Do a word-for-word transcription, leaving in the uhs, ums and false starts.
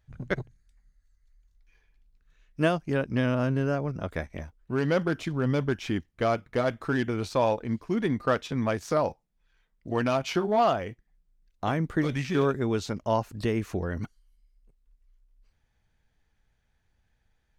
No, you no, I knew that one. Okay, yeah. Remember, Chief, remember, Chief, God, God created us all, including Crutch and myself. We're not sure why. I'm pretty sure it was an off day for him.